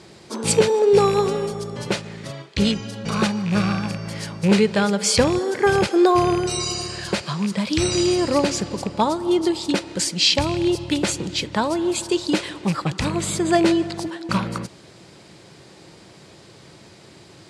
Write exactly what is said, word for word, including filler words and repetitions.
Темно, и она улетала все равно. А он дарил ей розы, покупал ей духи, посвящал ей песни, читал ей стихи. Он хватался за нитку, как